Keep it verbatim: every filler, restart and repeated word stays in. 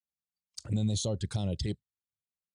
And then they start to kind of tape